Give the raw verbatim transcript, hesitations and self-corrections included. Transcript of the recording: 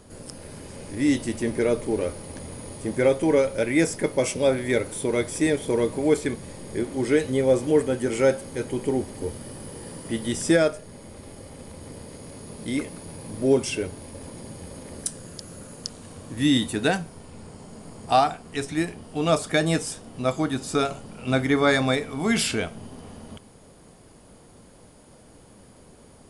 Видите, температура. Температура резко пошла вверх. сорок семь, сорок восемь. И уже невозможно держать эту трубку. пятьдесят и больше. Видите, да? А если у нас конец находится нагреваемый выше,